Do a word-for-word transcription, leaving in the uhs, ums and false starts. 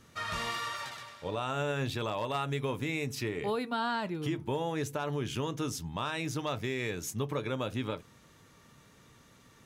Olá, Ângela. Olá, amigo ouvinte. Oi, Mário. Que bom estarmos juntos mais uma vez no programa Viva